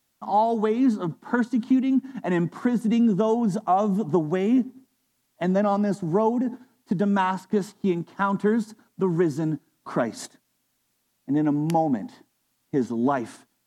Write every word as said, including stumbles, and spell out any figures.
all ways of persecuting and imprisoning those of the way. And then on this road to Damascus, he encounters the risen Christ. And in a moment, his life